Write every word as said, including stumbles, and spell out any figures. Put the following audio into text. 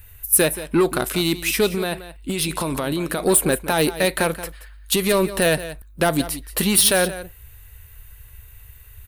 C. Luka Filip, siódme. Jiří Konvalinka, ósme. Ty Eckart, dziewiąte. David Trischer,